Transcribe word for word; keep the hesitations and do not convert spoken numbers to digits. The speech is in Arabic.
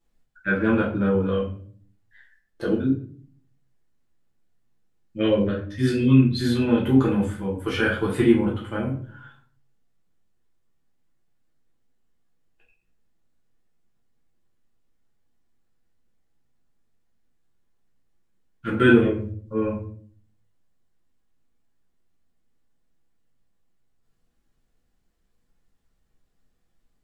كانت جامدة في الأول اه. طب اه والله سيزون واحد سيزون واحد و اتنين كانوا في فشاخ، و تلاتة برضه فاهم. هبلوا أوي. اه.